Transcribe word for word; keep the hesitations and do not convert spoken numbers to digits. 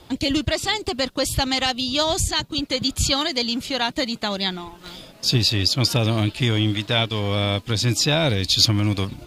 Anche lui presente per questa meravigliosa quinta edizione dell'Infiorata di Taurianova. Sì, sì, sono stato anch'io invitato a presenziare, ci sono venuto